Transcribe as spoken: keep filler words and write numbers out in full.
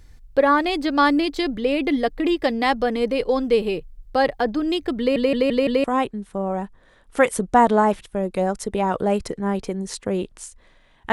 पराने जमाने च ब्लेड लकड़ी कन्नै बने दे होंदे हे पर अधुनिक blade frightened for her, for it's a bad life for a girl to be out late at night in the streets.